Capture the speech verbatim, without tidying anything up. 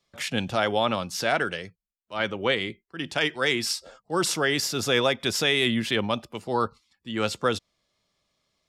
election in Taiwan on Saturday. By the way, pretty tight race, horse race, as they like to say, usually a month before the U S president.